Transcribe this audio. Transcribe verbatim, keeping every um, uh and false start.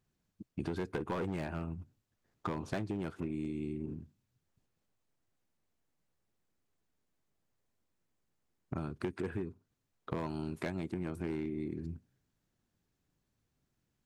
thì tôi sẽ tự coi ở nhà hơn. Còn sáng chủ nhật thì à, cứ cứ còn cả ngày chủ nhật thì